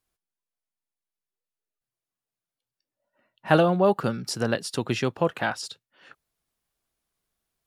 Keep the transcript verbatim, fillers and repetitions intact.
Hello and welcome to the Let's Talk Azure podcast.